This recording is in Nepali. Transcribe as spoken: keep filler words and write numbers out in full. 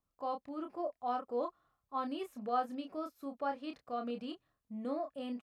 कपुरको अर्को Anis बज्मीको superhit comedy no entry